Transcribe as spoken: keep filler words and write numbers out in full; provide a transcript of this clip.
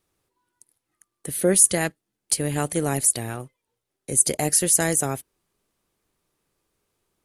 The first step to a healthy lifestyle is to exercise often.